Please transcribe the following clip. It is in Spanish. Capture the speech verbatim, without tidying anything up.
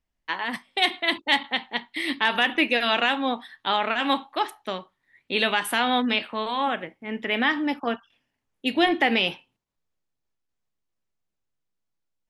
Ah, aparte que ahorramos, ahorramos costos y lo pasamos mejor, entre más mejor. Y cuéntame,